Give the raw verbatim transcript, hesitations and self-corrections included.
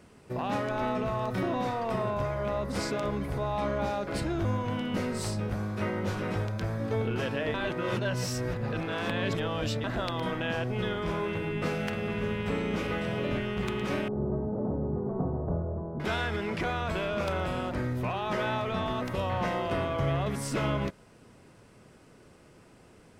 Far out author of some far out tunes. Let idleness nice your down at noon. Diamond Carter, far out author of some